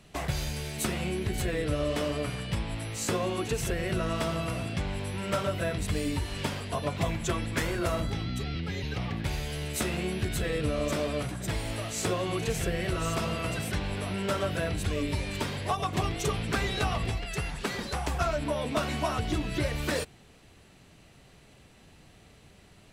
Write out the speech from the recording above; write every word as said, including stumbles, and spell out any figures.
Tinker Tailor, soldier sailor, none of them's me, I'm a punk junk mailer. Tinker Tailor, soldier sailor, none of them's me, I'm a punk junk mailer. Earn more money while you get fit.